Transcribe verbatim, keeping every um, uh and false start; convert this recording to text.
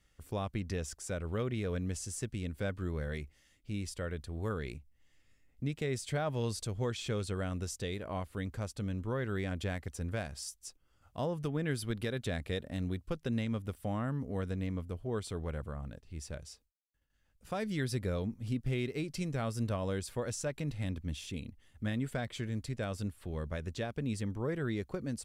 floppy disks at a rodeo in Mississippi in February, he started to worry. Nikkei's travels to horse shows around the state offering custom embroidery on jackets and vests. All of the winners would get a jacket, and we'd put the name of the farm or the name of the horse or whatever on it, he says. Five years ago, he paid eighteen thousand dollars for a second-hand machine, manufactured in two thousand four by the Japanese embroidery equipment